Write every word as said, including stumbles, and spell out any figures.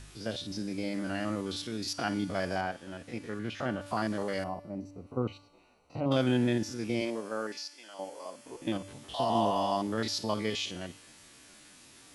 possessions in the game, and Iona was really stymied by that. And I think they were just trying to find their way on offense. The first ten, eleven minutes of the game were very, you know, uh, you know, plodding along, very sluggish, and I